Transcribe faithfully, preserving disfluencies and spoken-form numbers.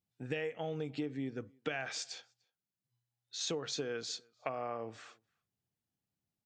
they only give you the best sources of